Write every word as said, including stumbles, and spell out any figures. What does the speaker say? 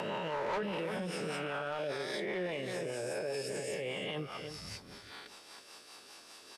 Our difference is not our experience.